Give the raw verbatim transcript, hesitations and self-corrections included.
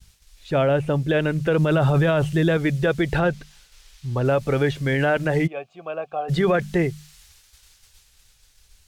शाळा संपल्यानंतर मला हव्या असलेल्या विद्यापीठात मला प्रवेश मिळणार नाही याची मला काळजी वाटते.